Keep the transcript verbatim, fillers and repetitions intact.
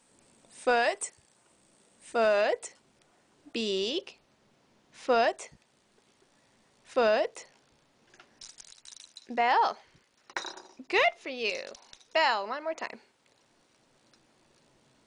foot, foot, big, foot, foot, bell. Good for you. Bell, one more time.